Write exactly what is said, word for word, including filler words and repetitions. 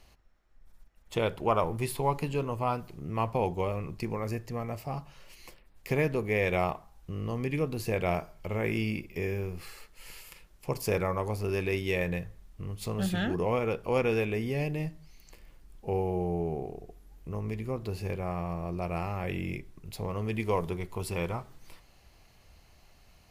Certo, guarda, ho visto qualche giorno fa, ma poco, eh, tipo una settimana fa, credo che era, non mi ricordo se era Rai, eh, forse era una cosa delle Iene, non sono Mhm. sicuro, o era, o era delle Iene o non mi ricordo se era la Rai, insomma non mi ricordo che cos'era.